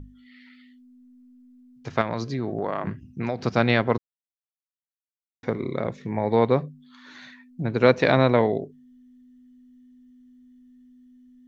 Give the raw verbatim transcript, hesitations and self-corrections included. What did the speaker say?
انت فاهم قصدي. ونقطة تانية برضه في في الموضوع ده، ان دلوقتي انا لو